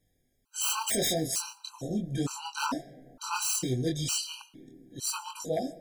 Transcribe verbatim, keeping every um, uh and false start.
soixante-cinq route de Vendin, tracé modifié, zéro trois